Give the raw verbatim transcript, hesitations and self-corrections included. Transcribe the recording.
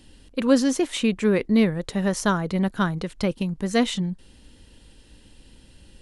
It was as if she drew it nearer to her side in a kind of taking possession.